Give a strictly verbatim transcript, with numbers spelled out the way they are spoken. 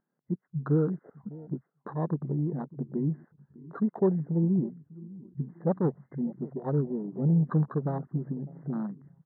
Its girth is probably at the base three-quarters of a league, and several streams of water were running from crevasses in its sides.